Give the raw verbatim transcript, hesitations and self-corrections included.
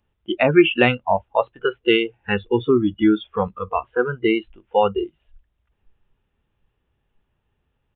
The average length of hospital stay has also reduced from about seven days to four days.